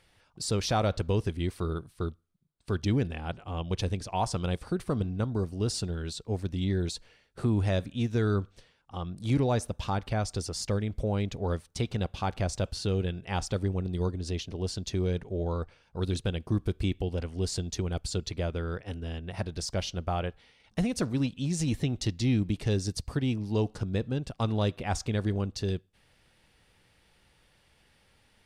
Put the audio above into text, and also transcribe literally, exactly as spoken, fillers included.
So shout out to both of you for for for doing that, um, which I think is awesome. And I've heard from a number of listeners over the years who have either um, utilized the podcast as a starting point, or have taken a podcast episode and asked everyone in the organization to listen to it, or or there's been a group of people that have listened to an episode together and then had a discussion about it. I think it's a really easy thing to do because it's pretty low commitment, unlike asking everyone to